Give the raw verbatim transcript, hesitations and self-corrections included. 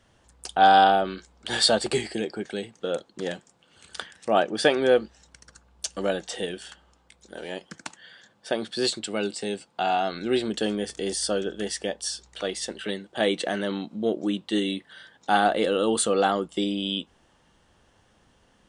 Um, so I had to Google it quickly, but yeah. Right, we're setting the a relative. There we go. Setting position to relative. Um, the reason we're doing this is so that this gets placed centrally in the page, and then what we do, uh, it'll also allow the